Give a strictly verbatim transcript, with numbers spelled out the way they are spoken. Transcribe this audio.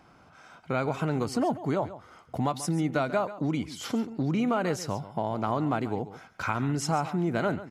라고 하는 것은 없고요. 고맙습니다가 우리, 순 우리말에서 어, 나온 말이고 감사합니다는